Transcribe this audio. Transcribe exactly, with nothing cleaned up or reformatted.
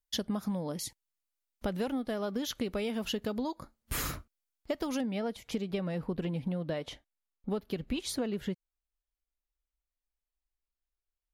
отмахнулась. Подвернутая лодыжка и поехавший каблук? Пф, это уже мелочь в череде моих утренних неудач. Вот кирпич, сваливший